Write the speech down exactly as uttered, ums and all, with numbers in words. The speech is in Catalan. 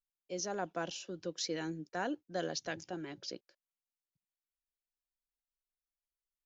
És a la part sud-occidental de l'estat de Mèxic.